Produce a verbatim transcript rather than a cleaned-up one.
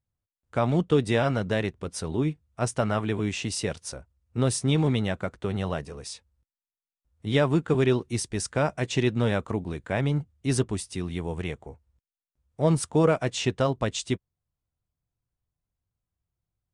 Кому-то Диана дарит поцелуй, останавливающий сердце, но с ним у меня как-то не ладилось. Я выковырял из песка очередной округлый камень и запустил его в реку. Он скоро отсчитал почти